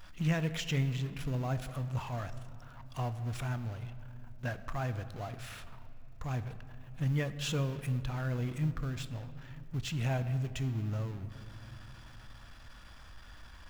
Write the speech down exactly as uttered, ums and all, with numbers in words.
He had exchanged it for the life of the hearth, of the family, that private life, private, and yet so entirely impersonal, which he had hitherto loathed.